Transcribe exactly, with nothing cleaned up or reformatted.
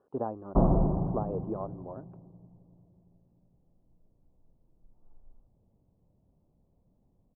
Did I not say fly at yon mark?